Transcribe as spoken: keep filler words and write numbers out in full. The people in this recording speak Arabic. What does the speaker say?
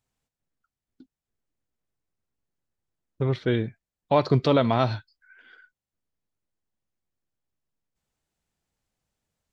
سافر في ايه؟ اوعى تكون طالع معاها.